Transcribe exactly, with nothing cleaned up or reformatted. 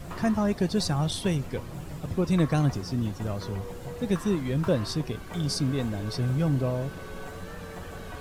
看到一个就想要睡一个。啊、不过听了刚刚的解释，你也知道说这个字原本是给异性恋男生用的哦。